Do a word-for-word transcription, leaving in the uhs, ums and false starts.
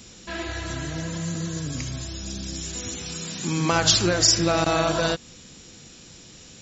Much less love.